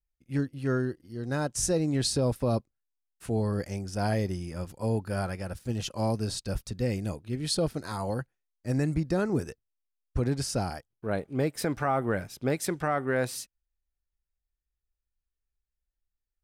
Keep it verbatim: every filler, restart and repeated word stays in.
you're you're you're not setting yourself up for anxiety of, oh God, I got to finish all this stuff today. No, give yourself an hour and then be done with it. Put it aside. Right. Make some progress. Make some progress.